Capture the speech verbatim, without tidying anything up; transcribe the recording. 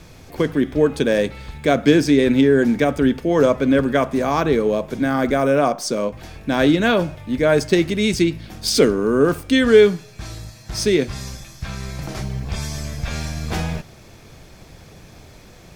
Quick report today. Got busy in here and got the report up and never got the audio up, but now I got it up. So now you know. You guys take it easy. Surf Guru. See ya.